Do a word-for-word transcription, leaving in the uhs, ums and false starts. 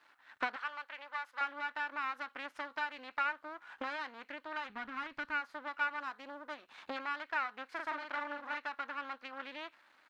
प्रधानमन्त्री निवास बालुवाटारमा आज प्रेस चौतारी नेपालको नयाँ नेतृत्वलाई बधाई तथा शुभकामना दिनुहुँदै एमालेका अध्यक्ष समेत रहनुभएका प्रधानमन्त्री ओलीले